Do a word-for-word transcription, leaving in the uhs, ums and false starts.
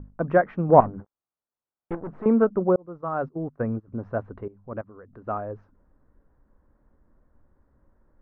Objection one. It would seem that the will desires all things of necessity, whatever it desires.